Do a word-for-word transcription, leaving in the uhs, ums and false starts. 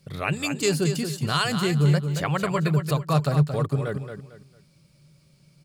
Running చేసొచ్చి స్నానం చేయకుండా చెమట పట్టిన చొక్కాతోనే పడుకున్నాడు.